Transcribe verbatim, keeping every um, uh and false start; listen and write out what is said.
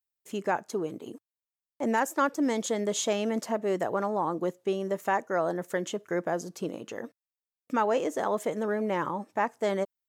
if you got too windy. And that's not to mention the shame and taboo that went along with being the fat girl in a friendship group as a teenager. My weight is the elephant in the room now. Back then, it